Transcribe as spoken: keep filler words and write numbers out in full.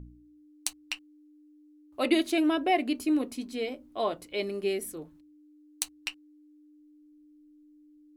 Odiochieng' maber gi timo tije ot en ngeso.